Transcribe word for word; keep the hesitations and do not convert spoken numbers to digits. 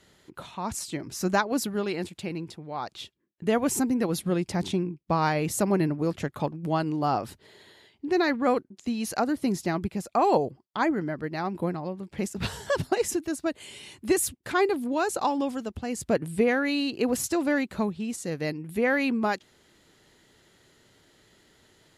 costumes. So that was really entertaining to watch. There was something that was really touching by someone in a wheelchair called One Love. And then I wrote these other things down because, oh, I remember now. I'm going all over the place, place with this, but this kind of was all over the place, but very, it was still very cohesive and very much